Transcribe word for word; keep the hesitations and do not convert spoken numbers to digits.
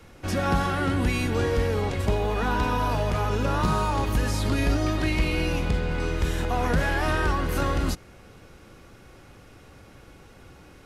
Done, we will pour out our love. This will be our anthems.